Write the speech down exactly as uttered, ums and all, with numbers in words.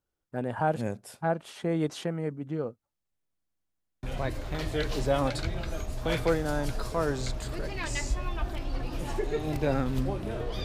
Yani her Evet. her şeye yetişemeyebiliyor. Black Panther is out. twenty forty-nine Cars Tracks. And um